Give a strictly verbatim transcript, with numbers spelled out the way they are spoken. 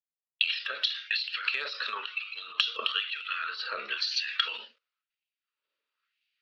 Die Stadt ist Verkehrsknotenpunkt und regionales Handelszentrum.